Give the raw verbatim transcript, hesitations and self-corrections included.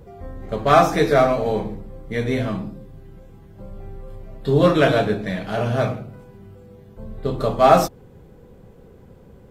कपास के चारों ओर यदि हम तुअर लगा देते हैं, अरहर, तो कपास